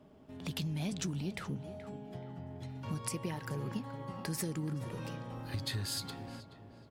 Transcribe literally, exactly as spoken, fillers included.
लेकिन मैं जूलियट हूँ। मुझसे प्यार करोगे तो जरूर मिलोगे। I just